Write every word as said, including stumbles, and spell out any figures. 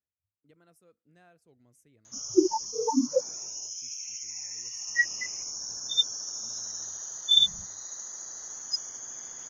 Ja, men alltså, när såg man senast?